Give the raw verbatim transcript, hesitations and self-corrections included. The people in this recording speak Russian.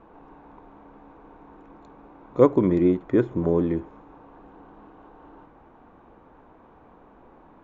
Как умереть, пес Молли.